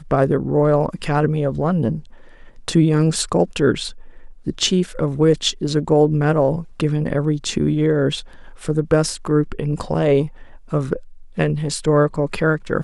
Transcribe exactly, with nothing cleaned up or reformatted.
by the Royal Academy of London to young sculptors, the chief of which is a gold medal given every two years for the best group in clay of an historical character.